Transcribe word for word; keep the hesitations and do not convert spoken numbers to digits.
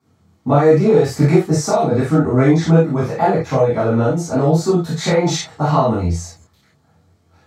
My idea is to give this song a different arrangement with electronic elements and also to change the harmonies.